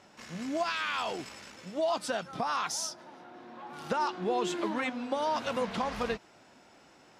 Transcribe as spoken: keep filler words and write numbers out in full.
Wow! What a pass! That was remarkable confidence.